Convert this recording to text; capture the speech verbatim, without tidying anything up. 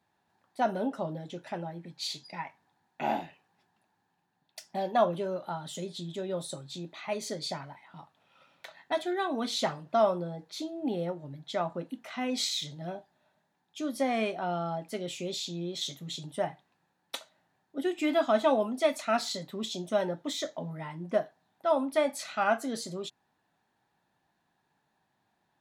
在门口呢就看到一个乞丐，呃，那我就呃随即就用手机拍摄下来哈，那就让我想到呢，今年我们教会一开始呢，就在呃这个学习《使徒行传》，我就觉得好像我们在查《使徒行传》呢，不是偶然的。当我们在查这个《使徒行》